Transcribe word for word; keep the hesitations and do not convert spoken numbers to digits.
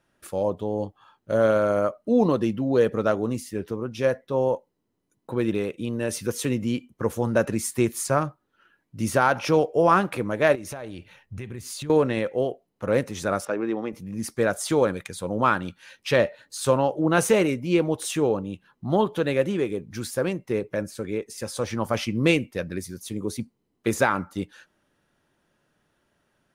foto. Uh, uno dei due protagonisti del tuo progetto, come dire, in situazioni di profonda tristezza, disagio o anche magari, sai, depressione, o probabilmente ci saranno stati dei momenti di disperazione, perché sono umani, cioè sono una serie di emozioni molto negative che giustamente penso che si associno facilmente a delle situazioni così pesanti.